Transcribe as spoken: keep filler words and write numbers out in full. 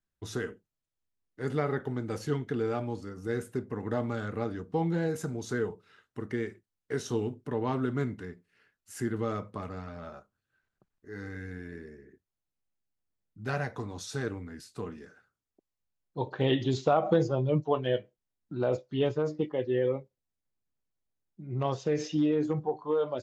Museo. Es la recomendación que le damos desde este programa de radio. Ponga ese museo, porque eso probablemente sirva para eh, dar a conocer una historia. Ok, yo estaba pensando en poner las piezas que cayeron. No sé si es un poco demasiado